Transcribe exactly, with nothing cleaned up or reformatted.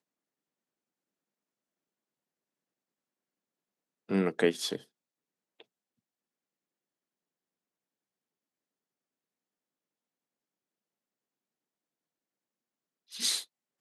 Mm, okey, sí.